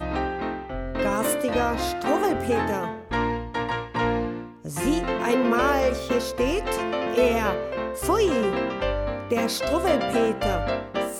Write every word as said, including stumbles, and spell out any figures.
Garstiger Struwwelpeter. Sieh einmal, hier steht er. Pfui, der Struwwelpeter.